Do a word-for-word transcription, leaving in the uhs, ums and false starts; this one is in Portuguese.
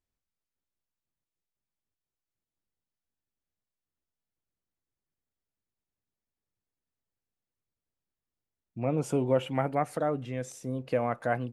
Mano, eu gosto mais de uma fraldinha assim, que é uma carne